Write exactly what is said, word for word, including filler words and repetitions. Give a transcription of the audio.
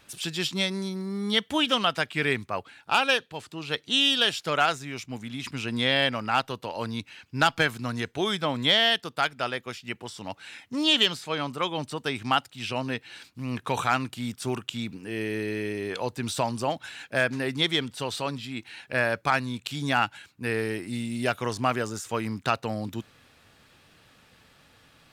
przecież nie, nie, nie pójdą na taki rympał. Ale powtórzę, ileż to razy już mówiliśmy, że nie, no na to to oni na pewno nie pójdą, nie, to tak daleko się nie posuną. Nie wiem swoją drogą, co te ich matki, żony, kochanki, córki yy, o tym sądzą. E, nie wiem, co sądzi e, pani Kinia i yy, jak rozmawia ze swoim tatą